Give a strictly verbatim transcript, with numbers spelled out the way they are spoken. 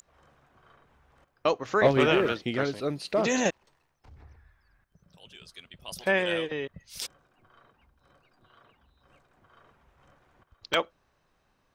Oh, we're free. Oh, he did. He got it unstuck. He did it. Told you it was going to be possible hey. to get out. Nope.